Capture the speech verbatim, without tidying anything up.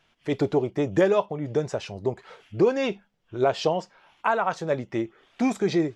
fait autorité dès lors qu'on lui donne sa chance. Donc, donnez la chance à la rationalité. Tout ce que j'ai